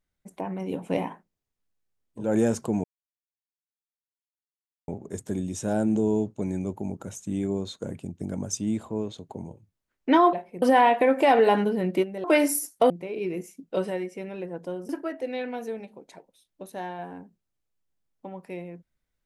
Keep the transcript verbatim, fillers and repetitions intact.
Está medio fea. Lo harías como esterilizando, poniendo como castigos a quien tenga más hijos o como... No, o sea, creo que hablando se entiende. Pues, o, y deci- o sea, diciéndoles a todos, no se puede tener más de un hijo, chavos. O sea, como que